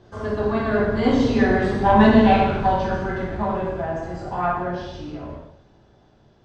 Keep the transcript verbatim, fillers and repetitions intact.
That the winner of this year's Woman in Agriculture for Dakota Fest is Audra Shield.